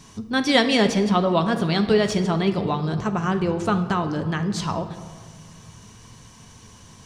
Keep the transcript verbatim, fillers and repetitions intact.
那既然灭了前朝的王，他怎么样对待前朝那个王呢？他把他流放到了南朝。